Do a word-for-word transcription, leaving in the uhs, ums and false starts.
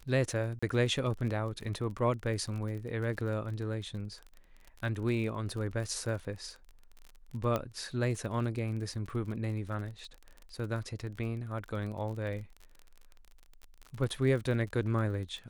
Later, the glacier opened out into a broad basin with irregular undulations, and we onto a better surface. But later on again this improvement nearly vanished, so that it had been hard going all day. But we have done a good mileage,